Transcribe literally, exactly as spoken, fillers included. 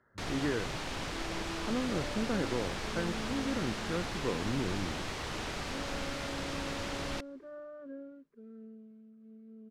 이게 하나하나 산다 해도 과연 한계를 피할 수가 없는